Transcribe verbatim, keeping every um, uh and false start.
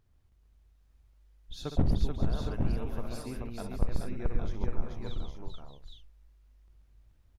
S'acostuma a amanir el farcit amb farcir hermes locals.